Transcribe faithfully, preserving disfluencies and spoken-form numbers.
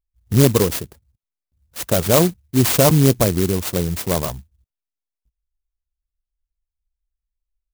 не бросит», — сказал и сам не поверил своим словам.